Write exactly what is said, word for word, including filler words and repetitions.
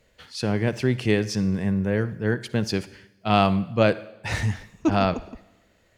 So I got three kids, and, and they're they're expensive. Um, but uh,